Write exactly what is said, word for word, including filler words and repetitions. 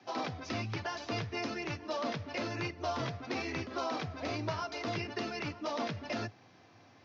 Chiquita, siente mi ritmo, el ritmo, mi ritmo. Hey mami, siente mi ritmo.